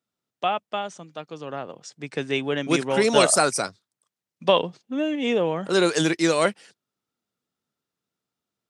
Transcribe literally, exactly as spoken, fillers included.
papas on tacos dorados because they wouldn't with be rolled cream or up. Salsa. Both, either or. A little, a little either or.